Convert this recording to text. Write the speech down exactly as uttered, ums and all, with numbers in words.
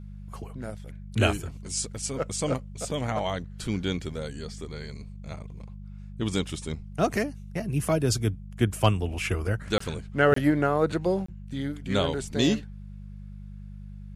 clue. Nothing. Nothing. It's, it's, it's, some, somehow I tuned into that yesterday, and I don't know. It was interesting. Okay. Yeah, Nephi does a good, good, fun little show there. Definitely. Now, are you knowledgeable? Do you, do you no. understand? Me?